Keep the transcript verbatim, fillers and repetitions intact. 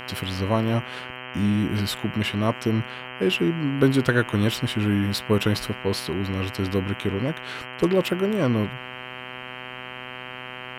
cyfryzowania i skupmy się na tym, a jeżeli będzie taka konieczność, jeżeli społeczeństwo w Polsce uzna, że to jest dobry kierunek, to dlaczego nie? No,